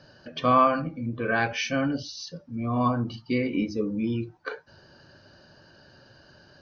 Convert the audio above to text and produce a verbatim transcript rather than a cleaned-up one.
Turn interactions, muon decay is weak.